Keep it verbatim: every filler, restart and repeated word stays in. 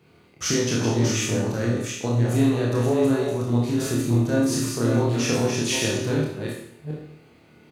Przyjęcie Komunii Świętej, odmówienie dowolnej modlitwy i intencji, w której modli się Ojciec Święty,